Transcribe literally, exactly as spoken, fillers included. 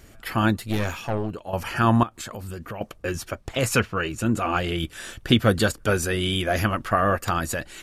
trying to get a hold of how much of the drop is for passive reasons, that is people are just busy, they haven't prioritised it,